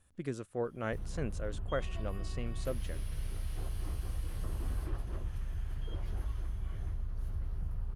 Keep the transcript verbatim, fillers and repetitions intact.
because a fortnight since I was questioned on the same subject.